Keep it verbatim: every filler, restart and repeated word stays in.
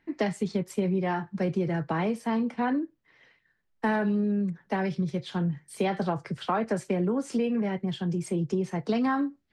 dass ich jetzt hier wieder bei dir dabei sein kann. Ähm, da habe ich mich jetzt schon sehr darauf gefreut, dass wir loslegen. Wir hatten ja schon diese Idee seit längerem.